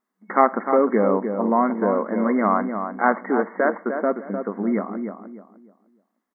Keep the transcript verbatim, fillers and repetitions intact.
Cacafogo, Alonso, and Leon as to assess the substance of Leon.